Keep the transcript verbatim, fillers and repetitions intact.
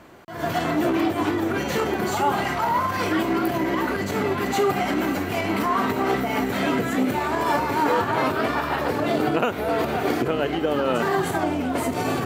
刚才遇到了。